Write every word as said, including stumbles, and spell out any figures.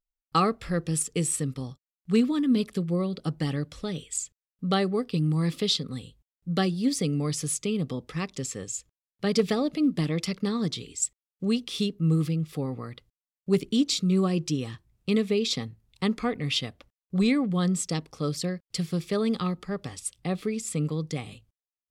Our purpose is simple. We want to make the world a better place by working more efficiently, by using more sustainable practices, by developing better technologies. We keep moving forward. With each new idea, innovation, and partnership, we're one step closer to fulfilling our purpose every single day.